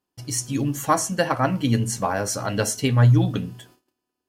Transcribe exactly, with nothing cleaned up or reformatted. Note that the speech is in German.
ist die umfassende Herangehensweise an das Thema Jugend.